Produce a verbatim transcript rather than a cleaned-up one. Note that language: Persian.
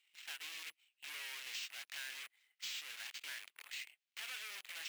فقیر یا نسبتاً ثروتمند باشه. طبقه متوسط